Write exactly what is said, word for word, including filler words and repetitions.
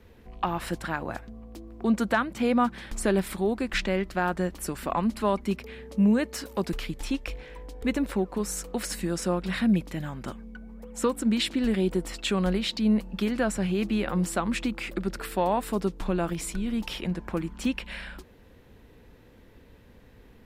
anvertrauen. Unter diesem Thema sollen Fragen gestellt werden zur Verantwortung, Mut oder Kritik mit dem Fokus aufs fürsorgliche Miteinander. So zum Beispiel redet die Journalistin Gilda Sahebi am Samstag über die Gefahr von der Polarisierung in der Politik